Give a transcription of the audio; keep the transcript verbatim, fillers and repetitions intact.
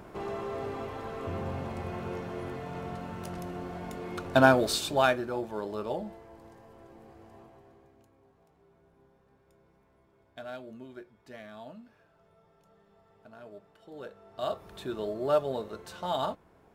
And I will slide it over a little. And I will move it down. And I will pull it up to the level of the top.